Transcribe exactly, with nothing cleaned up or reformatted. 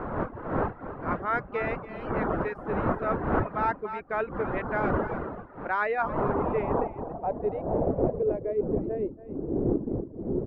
अहाँके ई एक्सेसरी सब चुनबाक विकल्प भेटत। प्रायः ओहि लेल अतिरिक्त शुल्क लगैत छै।